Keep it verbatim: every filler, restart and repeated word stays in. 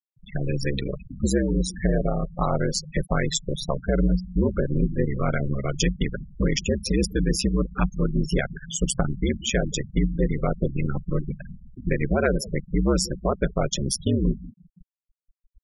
Zeus Hera Ares Hephaistos sau Hermes nu permit derivarea unor adjective. O excepție este desigur afrodiziac, substantiv și adjectiv derivate din Afrodite. Derivarea respectivă se poate face în schimb